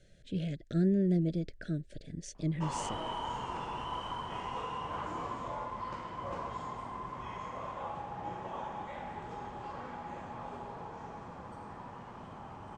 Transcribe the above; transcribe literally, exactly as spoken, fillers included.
She had unlimited confidence in herself.